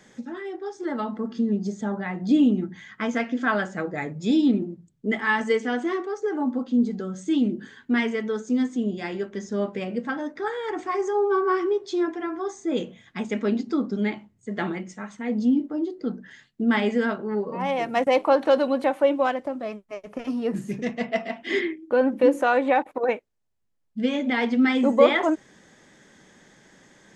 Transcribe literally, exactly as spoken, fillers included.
"Ah, eu posso levar um pouquinho de salgadinho?" Aí só que fala salgadinho, né, às vezes fala assim: "Ah, eu posso levar um pouquinho de docinho?" Mas é docinho assim, e aí a pessoa pega e fala: "Claro, faz uma marmitinha para você." Aí você põe de tudo, né? Você dá uma disfarçadinha e põe de tudo. Mas o, Ah, é, o- mas aí quando todo mundo já foi embora também, né? Tem isso. Quando o pessoal já foi. verdade, O mas bom é essa. quando